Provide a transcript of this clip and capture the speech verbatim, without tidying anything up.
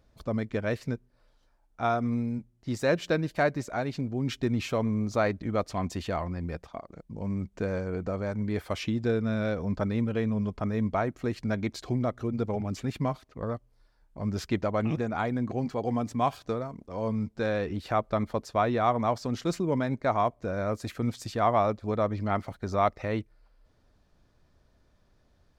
damit gerechnet. Ähm, die Selbstständigkeit ist eigentlich ein Wunsch, den ich schon seit über zwanzig Jahren in mir trage. Und äh, da werden mir verschiedene Unternehmerinnen und Unternehmen beipflichten. Da gibt es hundert Gründe, warum man es nicht macht, oder? Und es gibt aber nie den einen Grund, warum man es macht, oder? Und äh, ich habe dann vor zwei Jahren auch so einen Schlüsselmoment gehabt. Äh, als ich fünfzig Jahre alt wurde, habe ich mir einfach gesagt, hey,